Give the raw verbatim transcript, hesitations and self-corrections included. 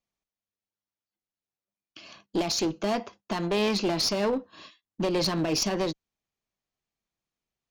La ciutat també és la seu de les ambaixades